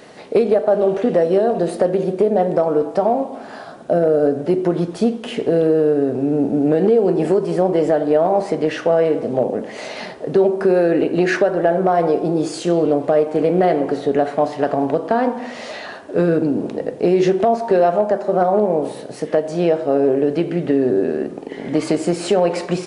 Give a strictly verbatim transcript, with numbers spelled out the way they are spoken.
Et il n'y a pas non plus d'ailleurs de stabilité même dans le temps euh, des politiques euh, menées au niveau, disons, des alliances et des choix. Et des, bon, donc euh, les, les choix de l'Allemagne initiaux n'ont pas été les mêmes que ceux de la France et de la Grande-Bretagne. Euh, et je pense qu'avant quatre-vingt-onze, c'est-à-dire euh, le début de, des sécessions explicites,